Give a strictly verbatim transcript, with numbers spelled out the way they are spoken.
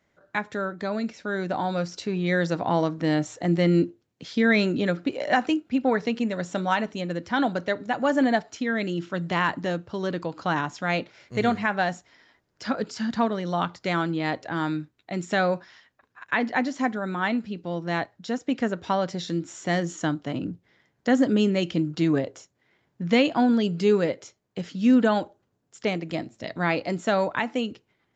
After going through the almost two years of all of this and then hearing, you know, p I think people were thinking there was some light at the end of the tunnel, but there that wasn't enough tyranny for that the political class, right? They don't Mhm. have us to to totally locked down yet, um, and so I I just had to remind people that just because a politician says something doesn't mean they can do it. They only do it if you don't stand against it, right? And so I think